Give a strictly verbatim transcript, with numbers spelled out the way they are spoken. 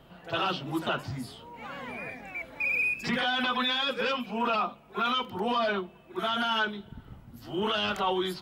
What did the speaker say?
takazvimutsa tisu tikaenda kunyaya dzemvura kunana Bhuruwayo kuna nani mvura yakauyiswa